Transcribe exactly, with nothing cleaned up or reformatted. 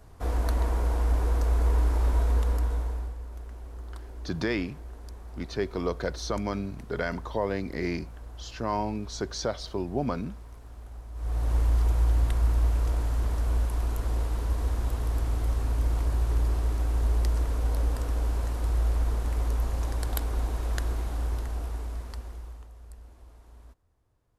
Today, we take a look at someone that I'm calling a strong, successful woman